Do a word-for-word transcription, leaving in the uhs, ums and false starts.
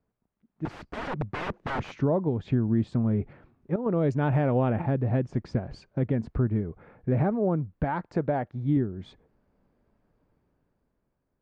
despite both their struggles here recently, Illinois has not had a lot of head-to-head success against Purdue. They haven't won back-to-back years